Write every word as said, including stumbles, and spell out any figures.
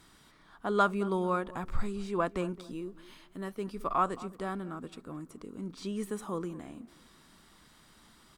I love you, Lord. I praise you. I thank you. And I thank you for all that you've done and all that you're going to do. In Jesus' holy name.